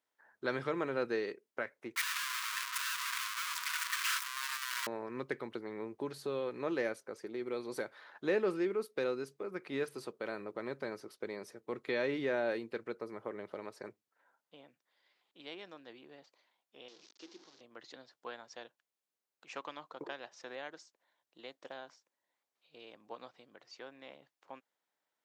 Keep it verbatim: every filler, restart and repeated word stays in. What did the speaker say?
La mejor manera de practicar no, no te compres ningún curso, no leas casi libros, o sea, lee los libros, pero después de que ya estés operando, cuando ya tengas experiencia, porque ahí ya interpretas mejor la información. Bien. Y de ahí en donde vives, eh, ¿qué tipos de inversiones se pueden hacer? Yo conozco acá las C D Rs, letras, eh, bonos de inversiones, fondos